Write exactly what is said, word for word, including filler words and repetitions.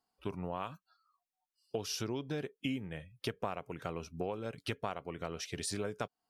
τουρνουά, ο Σρούντερ είναι και πάρα πολύ καλός bowler και πάρα πολύ καλός χειριστής. Δηλαδή τα